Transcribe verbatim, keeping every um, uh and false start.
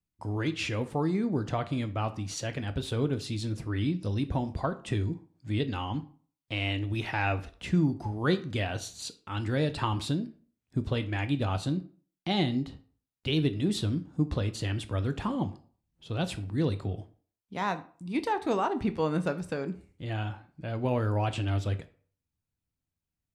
Great show for you. We're talking about the second episode of Season three, The Leap Home Part two, Vietnam. And we have two great guests, Andrea Thompson, who played Maggie Dawson, and David Newsom, who played Sam's brother Tom. So that's really cool. Yeah, you talked to a lot of people in this episode. Yeah. Uh, while we were watching, I was like,